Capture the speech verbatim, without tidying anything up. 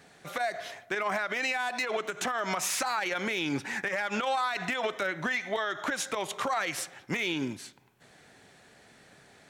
In fact, they don't have any idea what the term Messiah means. They have no idea what the Greek word Christos, Christ, means.